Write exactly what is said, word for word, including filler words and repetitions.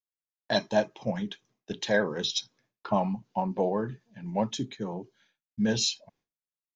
At that point, the terrorists come on board and want to kill Miss